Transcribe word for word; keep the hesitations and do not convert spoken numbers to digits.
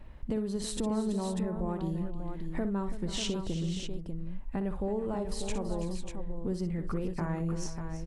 There was a storm in all her body, her mouth was shaken, and her whole life's trouble was in her great eyes.